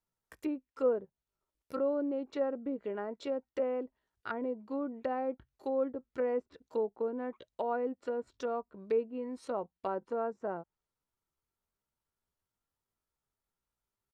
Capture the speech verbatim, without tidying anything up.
Click कर. Pro nature भिकणांचें तेल आनी good diet cold pressed coconut oil चो स्टॉक बेगीन सोंपपाचो आसा.